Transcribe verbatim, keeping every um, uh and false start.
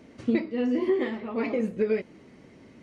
He doesn't at all. What he's doing.